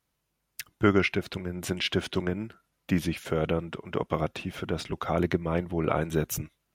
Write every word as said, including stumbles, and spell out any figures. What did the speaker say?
Bürgerstiftungen sind Stiftungen, die sich fördernd und operativ für das lokale Gemeinwohl einsetzen.